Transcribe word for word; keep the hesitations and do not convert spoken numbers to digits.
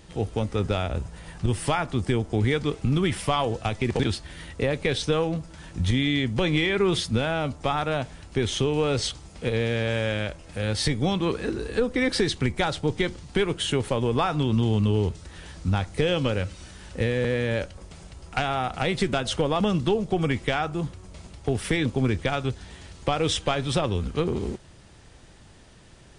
por conta da, do fato ter ocorrido no I F A O, aquele é a questão de banheiros, né, para pessoas, é, é, segundo, eu queria que você explicasse, porque pelo que o senhor falou lá no, no, no na Câmara, é, a, a entidade escolar mandou um comunicado, ou fez um comunicado para os pais dos alunos. Eu,